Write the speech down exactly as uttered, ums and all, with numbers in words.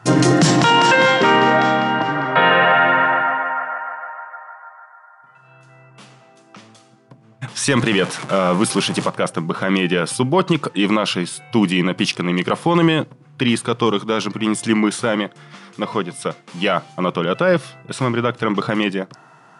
Всем привет! Вы слышите подкаст эр бэ ха Медиа «Субботник», и в нашей студии, напичканной микрофонами, три из которых даже принесли мы сами, находится я, Анатолий Атаев, эс эм эм-редактор эр бэ ха Медиа.